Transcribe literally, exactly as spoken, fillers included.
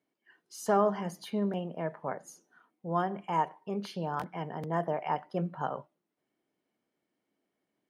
Seoul has two main airports, one at Incheon and another at Gimpo.